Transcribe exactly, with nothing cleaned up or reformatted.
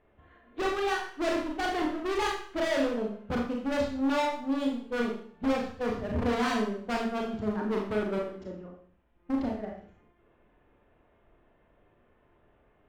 Yo voy a glorificarte en tu vida, créeme, porque Dios no miente, Dios es real cuando dice amén, pueblo del Señor. Muchas gracias.